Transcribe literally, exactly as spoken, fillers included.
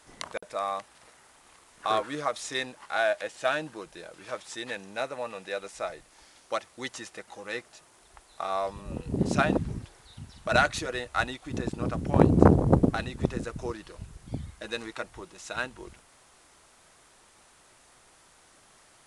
that uh, uh, we have seen a, a signboard there. We have seen another one on the other side, but which is the correct um, signboard. But actually, an equator is not a point. An equator is a corridor. And then we can put the signboard.